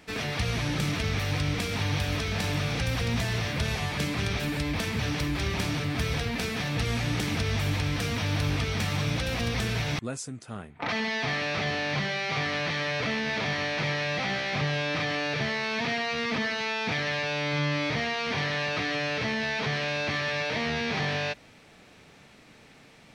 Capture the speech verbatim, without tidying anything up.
Lesson time.